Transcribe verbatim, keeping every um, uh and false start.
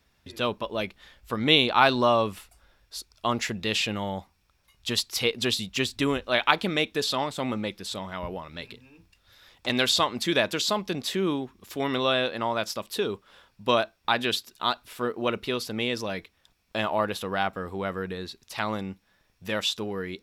It's dope, but like for me, I love untraditional, just t- just just doing like I can make this song, so I'm gonna make this song how I want to make it. Mm-hmm. And there's something to that. There's something to formula and all that stuff too. But I just I, for what appeals to me is like an artist, a rapper, whoever it is, telling their story